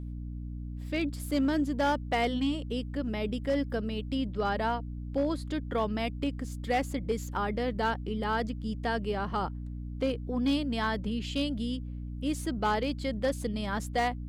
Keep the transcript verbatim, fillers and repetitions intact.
Fitzsimmons दा पैह्‌लें इक मेडिकल कमेटी द्वारा पोस्ट ट्रामेटिक स्ट्रेस डिसआर्डर दा इलाज कीता गेआ हा ते उ'नें न्यायधीशें गी इस बारे च दस्सने आस्तै